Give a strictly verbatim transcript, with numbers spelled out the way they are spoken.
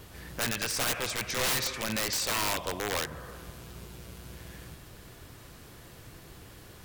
And the disciples rejoiced when they saw the Lord.